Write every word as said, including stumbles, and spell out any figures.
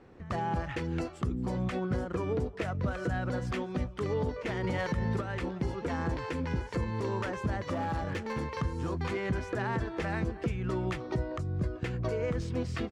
Soy como una roca, palabras no me tocan y adentro hay un volcán, pronto va a estallar. Yo quiero estar tranquilo, es mi situación.